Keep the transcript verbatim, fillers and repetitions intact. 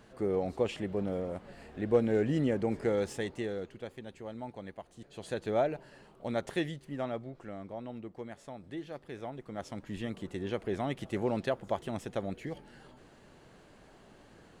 On coche les bonnes, les bonnes lignes, donc ça a été tout à fait naturellement qu'on est parti sur cette halle. On a très vite mis dans la boucle un grand nombre de commerçants déjà présents, des commerçants clusiens qui étaient déjà présents et qui étaient volontaires pour partir dans cette aventure.